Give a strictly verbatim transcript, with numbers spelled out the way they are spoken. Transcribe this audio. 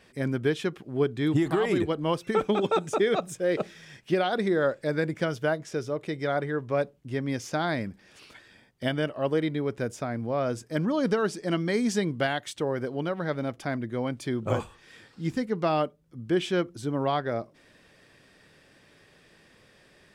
And the bishop would do he probably agreed. what most people would do and say, get out of here. And then he comes back and says, okay, get out of here, but give me a sign. And then Our Lady knew what that sign was. And really, there's an amazing backstory that we'll never have enough time to go into. But oh. you think about Bishop Zumarraga.